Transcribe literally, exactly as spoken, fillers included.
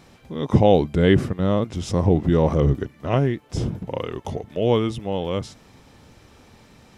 we'll call it a day for now. Just I hope you all have a good night. Probably record more of this, more or less.